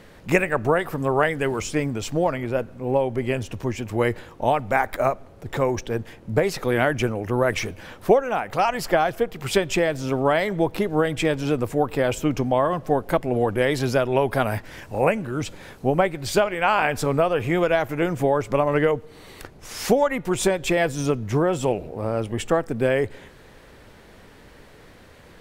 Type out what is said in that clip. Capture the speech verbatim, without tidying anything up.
Getting a break from the rain they were seeing this morning as that low begins to push its way on back up the coast and basically in our general direction. For tonight, cloudy skies, fifty percent chances of rain. We'll keep rain chances in the forecast through tomorrow and for a couple of more days as that low kind of lingers. We'll make it to seventy-nine, so another humid afternoon for us, but I'm going to go forty percent chances of drizzle uh, as we start the day.